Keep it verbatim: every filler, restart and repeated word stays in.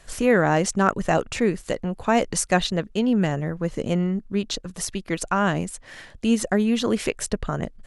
theorized, not without truth, that in quiet discussion of any matter within reach of the speaker's eyes, these are usually fixed upon it,